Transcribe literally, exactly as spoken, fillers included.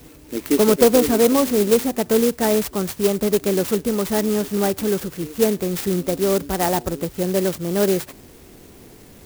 Como todos sabemos, la Iglesia Católica es consciente de que en los últimos años no ha hecho lo suficiente en su interior para la protección de los menores.